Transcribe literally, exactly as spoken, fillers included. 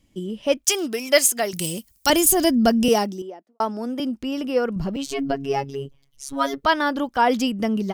ಈ ಹೆಚ್ಚಿನ್ ಬಿಲ್ಡರ್ಸ್‌ಗಳ್ಗೆ ಪರಿಸರದ್ ಬಗ್ಗೆಯಾಗ್ಲಿ ಅಥ್ವಾ ಮುಂದಿನ್ ಪೀಳ್ಗೆಯೋರ್ ಭವಿಷ್ಯದ್ ಬಗ್ಗೆಯಾಗ್ಲಿ ಸ್ವಲ್ಪನಾದ್ರೂ ಕಾಳ್ಜಿ ಇದ್ದಂಗಿಲ್ಲ.